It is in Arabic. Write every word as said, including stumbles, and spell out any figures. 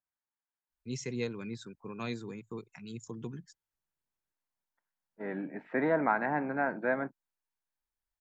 يعني ايه سيريال ويعني ايه سنكرونايز ويعني ايه يعني ايه فول دوبلكس؟ ال- السيريال معناها ان انا زي ما